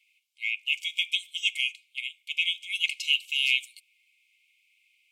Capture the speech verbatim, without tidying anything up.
Right? Like, they're really good. You know, but they don't, they're like a top five